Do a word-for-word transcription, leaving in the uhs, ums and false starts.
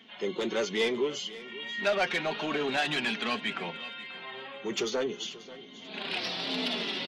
¿Te encuentras bien, Gus? Nada que no cure un año en el trópico. Muchos años.